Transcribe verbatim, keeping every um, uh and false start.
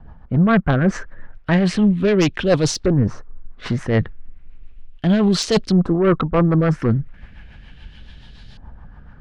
"In my palace I have some very clever spinners," she said, "and I will set them to work upon the muslin."